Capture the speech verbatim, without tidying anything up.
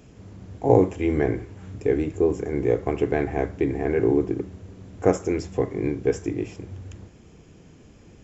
All three men, their vehicles and their contraband have been handed over to customs for investigation.